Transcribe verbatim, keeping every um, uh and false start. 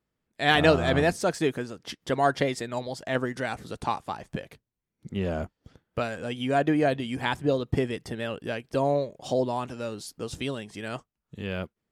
And I know um, that. I mean, that sucks too because Jamar Chase in almost every draft was a top five pick. Yeah. But like you gotta do, what you gotta do. You have to be able to pivot to like don't hold on to those those feelings, you know. Yeah.